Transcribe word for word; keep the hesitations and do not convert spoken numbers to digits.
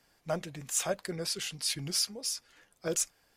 nannte den zeitgenössischen Zynismus als